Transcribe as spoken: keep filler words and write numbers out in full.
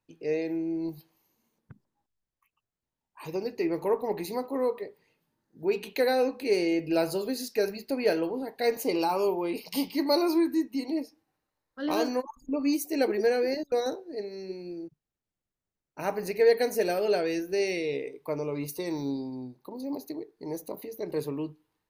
en... Ay, ¿dónde te? Me acuerdo, como que sí me acuerdo que... Güey, qué cagado que las dos veces que has visto Villalobos acá encelado, güey. ¿Qué, qué mala suerte tienes? Ah, no, ¿lo viste la primera vez, ¿verdad? En... Ah, pensé que había cancelado la vez de... Cuando lo viste en... ¿Cómo se llama este güey? En esta fiesta en Resolute.